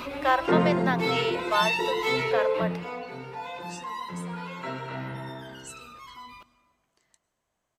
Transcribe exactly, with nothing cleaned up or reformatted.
കർമ്മമെന്നങ്ങയെ വാഴ്ത്തുന്നു കർമ്മഠ.